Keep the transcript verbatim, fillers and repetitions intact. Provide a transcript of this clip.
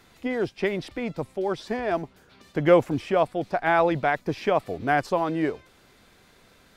gears, change speed to force him to go from shuffle to alley back to shuffle, and that's on you.